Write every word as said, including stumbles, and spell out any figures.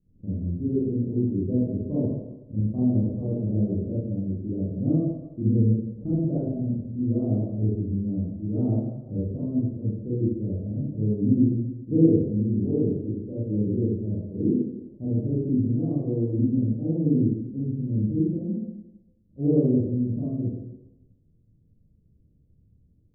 And here includes the best result. And final part of that discussion on the Shira Binah is in contrasting Shira versus Imam. Shira are songs of praise to Hashem, where we use lyrics, we use words to express the ideas of praise, as opposed to Imam, where we're using only instrumentation, or we're singing songs of